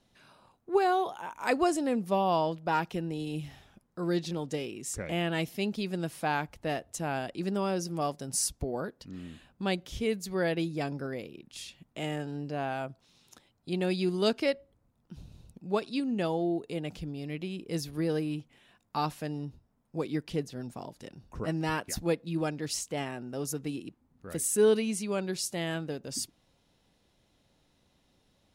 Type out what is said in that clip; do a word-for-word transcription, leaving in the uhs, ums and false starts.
Well, I wasn't involved back in the original days. Okay. And I think even the fact that uh, even though I was involved in sport, mm. my kids were at a younger age. And, uh, you know, you look at what you know in a community is really often what your kids are involved in. Correct. And that's yeah. what you understand. Those are the right. facilities you understand. They're the